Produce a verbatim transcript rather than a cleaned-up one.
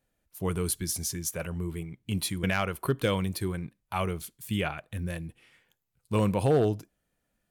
for those businesses that are moving into and out of crypto and into and out of fiat. And then lo and behold,